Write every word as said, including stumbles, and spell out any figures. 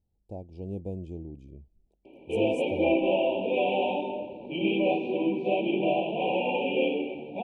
tak, że nie będzie ludzi. Zaiste